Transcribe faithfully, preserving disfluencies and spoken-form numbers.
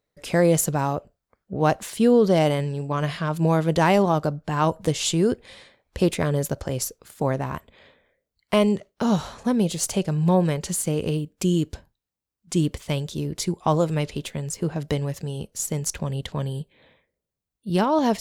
curious about what fueled it and you want to have more of a dialogue about the shoot, Patreon is the place for that. And oh, let me just take a moment to say a deep, deep thank you to all of my patrons who have been with me since twenty twenty. Y'all have